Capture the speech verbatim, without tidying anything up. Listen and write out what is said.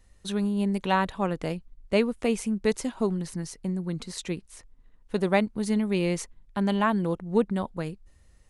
ringing in the glad holiday, they were facing bitter homelessness in the winter streets, for the rent was in arrears and the landlord would not wait.